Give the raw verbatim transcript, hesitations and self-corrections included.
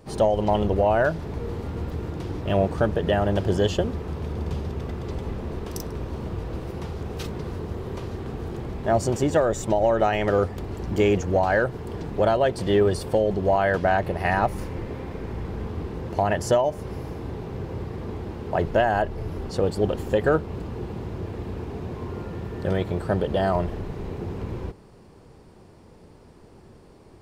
Install them onto the wire, and we'll crimp it down into position. Now, since these are a smaller diameter gauge wire, what I like to do is fold the wire back in half upon itself, like that, so it's a little bit thicker. Then we can crimp it down.